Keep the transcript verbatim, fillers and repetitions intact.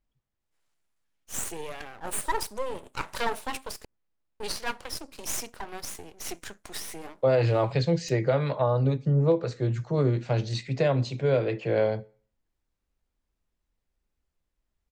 C'est euh, en France, bon, après en France, je pense que. Mais j'ai l'impression qu'ici, quand même, c'est c'est plus poussé, hein. Ouais, j'ai l'impression que c'est quand même un autre niveau parce que du coup, euh, enfin, je discutais un petit peu avec, euh,